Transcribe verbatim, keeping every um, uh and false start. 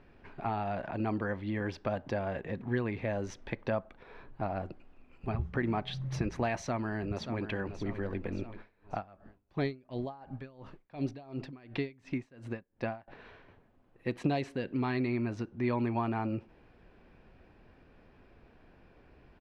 uh, a number of years, but uh, it really has picked up, uh, well, pretty much since last summer and this summer winter. And this we've really been uh, playing a lot. Bill comes down to my gigs. He says that uh, it's nice that my name is the only one on